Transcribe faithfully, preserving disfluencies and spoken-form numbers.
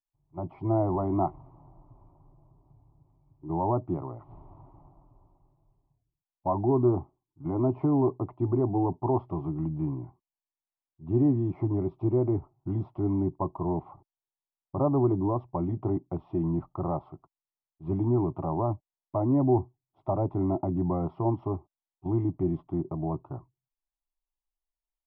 Ночная война. Глава первая. Погода для начала октября была просто загляденье. Деревья еще не растеряли лиственный покров. Радовали глаз палитрой осенних красок. Зеленела трава, по небу, старательно огибая солнце, плыли перистые облака.